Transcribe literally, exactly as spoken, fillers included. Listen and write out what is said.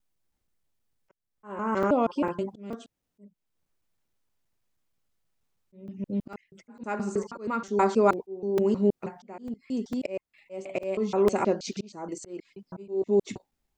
Ah, que ótimo. Sabe, você sabe uma coisa que eu acho ruim aqui, que é essa luz de estabelecer